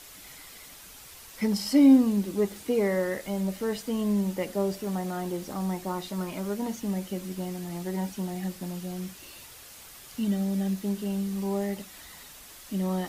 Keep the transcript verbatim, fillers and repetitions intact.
consumed with fear, and the first thing that goes through my mind is, oh my gosh, am I ever going to see my kids again? Am I ever going to see my husband again? You know, and I'm thinking, Lord, you know what,